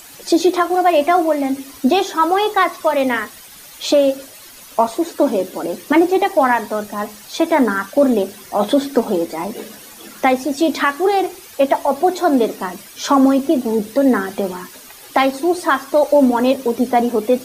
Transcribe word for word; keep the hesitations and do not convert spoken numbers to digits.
শ্রী শ্রী ঠাকুর আবার এটাও বললেন, যে সময়ে কাজ করে না সে অসুস্থ হয়ে পড়ে, মানে যেটা করার দরকার সেটা না করলে অসুস্থ হয়ে যায়। তাই শ্রী শ্রী ঠাকুরের এটা অপছন্দের কাজ, সময়কে গুরুত্ব না দেওয়া। তাই সুস্বাস্থ্য ও মনের অধিকারী হতে